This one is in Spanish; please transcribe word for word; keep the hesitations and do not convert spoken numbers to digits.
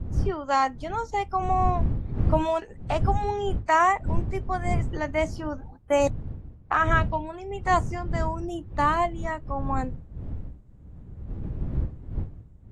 ciudad, yo no sé cómo, como, es como un Ita- un tipo de, de ciudad, de, ajá, como una imitación de una Italia, como